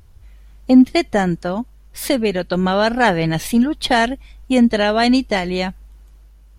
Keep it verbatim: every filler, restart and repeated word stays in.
Entretanto, Severo tomaba Rávena sin luchar y entraba en Italia.